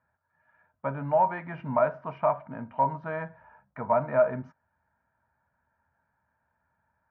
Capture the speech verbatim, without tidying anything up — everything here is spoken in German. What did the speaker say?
Bei den norwegischen Meisterschaften in Tromsø gewann er im